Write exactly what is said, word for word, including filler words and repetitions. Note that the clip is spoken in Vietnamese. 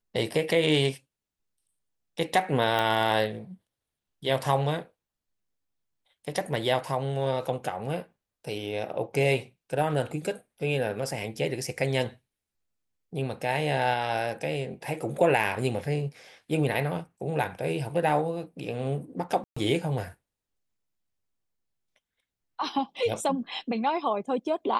Thì cái cái cái cách mà giao thông á, cái cách mà giao thông ờ, công cộng á thì ờ, ok, cái đó nên khuyến khích, có nghĩa là nó sẽ hạn chế được cái xe cá nhân. Nhưng mà cái ờ, cái thấy cũng có làm, nhưng mà thấy giống như nãy nói cũng làm tới không tới đâu, chuyện bắt cóc dễ không à. Dạ. Xong mình nói hồi thôi chết